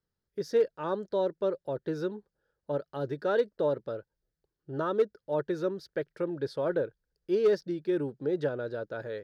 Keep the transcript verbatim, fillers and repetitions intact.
इसे आम तौर पर ऑटिज़्म और आधिकारिक तौर पर नामित autism spectrum disorder, A S D के रूप में जाना जाता है।